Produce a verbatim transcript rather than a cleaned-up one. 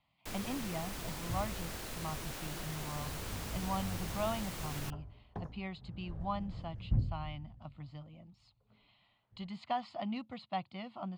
And India, as the largest democracy in the world, and one with a growing economy, appears to be one such sign of resilience. To discuss a new perspective on the